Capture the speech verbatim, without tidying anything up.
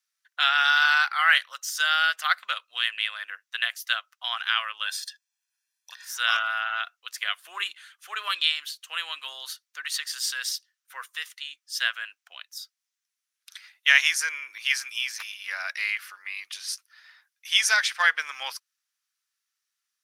Uh, all right, let's uh talk about William Nylander. The next up on our list. Let's uh, what's he got? forty, forty-one games, twenty-one goals, thirty-six assists for fifty-seven points. Yeah, he's an he's an easy uh, A for me. Just he's actually probably been the most